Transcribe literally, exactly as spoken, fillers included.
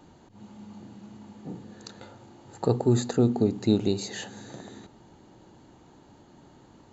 в какую стройку ты влезешь